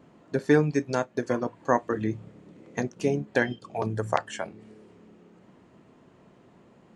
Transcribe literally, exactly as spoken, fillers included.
The film did not develop properly, and Kane turned on the faction.